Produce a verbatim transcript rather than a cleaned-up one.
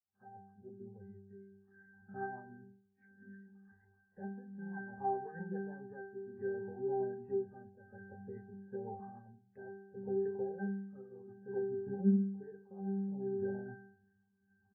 uh, will be what you see. Um, that's it for now. Uh, we're going to get more in depth as we go, but we want to do some stuff like that basic. So um, that's the basic layer of the way we do Creative Cloud, and uh,